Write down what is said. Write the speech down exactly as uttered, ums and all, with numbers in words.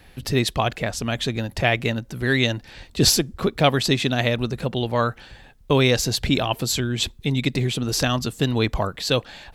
today's podcast, I'm actually going to tag in at the very end just a quick conversation I had with a couple of our O A S S P officers, and you get to hear some of the sounds of Fenway Park. So